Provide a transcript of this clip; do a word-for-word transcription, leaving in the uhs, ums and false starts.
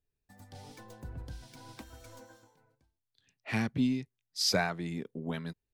Happy, savvy women.